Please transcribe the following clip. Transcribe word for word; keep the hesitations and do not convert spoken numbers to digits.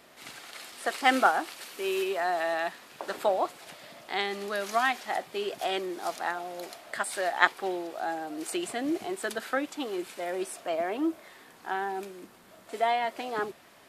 September the uh, the fourth, and we're right at the end of our Custard apple um, season, and so the fruiting is very sparing. Um, today I think I'm